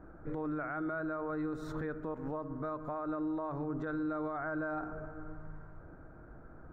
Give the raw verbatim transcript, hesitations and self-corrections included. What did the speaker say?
العمل ويسخط الرب. قال الله جل وعلا: